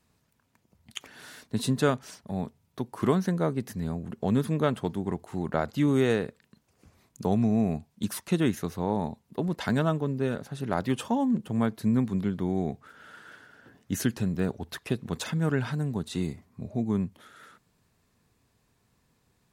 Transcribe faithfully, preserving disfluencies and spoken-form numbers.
근데 진짜 어, 또 그런 생각이 드네요. 우리 어느 순간 저도 그렇고 라디오에 너무 익숙해져 있어서 너무 당연한 건데 사실 라디오 처음 정말 듣는 분들도 있을 텐데 어떻게 뭐 참여를 하는 거지, 뭐 혹은